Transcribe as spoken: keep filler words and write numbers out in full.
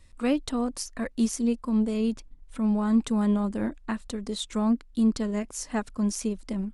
Great thoughts are easily conveyed from one to another after the strong intellects have conceived them.